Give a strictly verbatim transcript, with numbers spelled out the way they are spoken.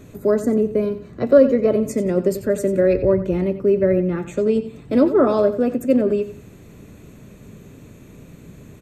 force anything. I feel like you're getting to know this person very organically, very naturally, and overall I feel like it's gonna leave